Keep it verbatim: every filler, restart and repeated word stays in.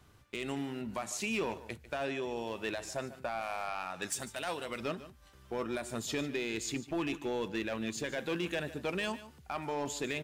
en un vacío estadio de la Santa, del Santa Laura, perdón, por la sanción de sin público de la Universidad Católica en este torneo. Ambos elencos